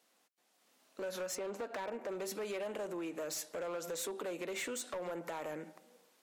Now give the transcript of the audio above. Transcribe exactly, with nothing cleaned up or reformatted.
Les racions de carn també es veieren reduïdes, però les de sucre i greixos augmentaren.